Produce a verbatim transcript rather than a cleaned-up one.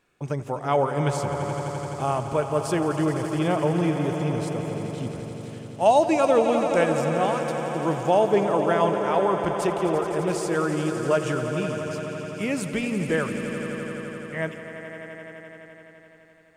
something for our emissary. Uh, but let's say we're doing Athena, only the Athena stuff will be keeping. All the other loot that is not revolving around our particular emissary ledger needs is being buried. And